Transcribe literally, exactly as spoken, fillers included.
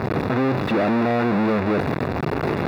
Die Anlage, die wir hier